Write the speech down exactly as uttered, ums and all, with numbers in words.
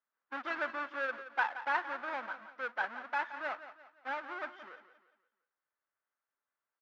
你这个就是百八十六嘛，对，百分之八十六，然后如果只